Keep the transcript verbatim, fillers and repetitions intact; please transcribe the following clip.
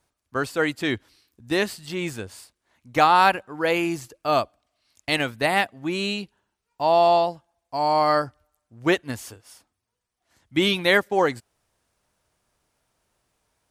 Verse thirty-two, this Jesus God raised up, and of that we all are witnesses. Being therefore exalted